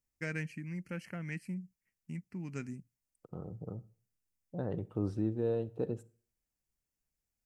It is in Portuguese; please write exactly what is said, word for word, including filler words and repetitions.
garantido em praticamente em, em tudo ali. Aham. É, inclusive é interessante.